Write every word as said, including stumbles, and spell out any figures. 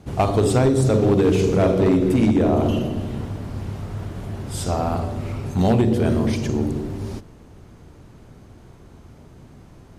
Ako zaista budeš, brate, i ti i ja sa molitvenošću